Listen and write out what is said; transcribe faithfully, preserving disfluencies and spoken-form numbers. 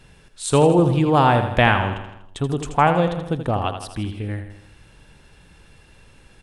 So will he lie bound till the twilight of the gods be here.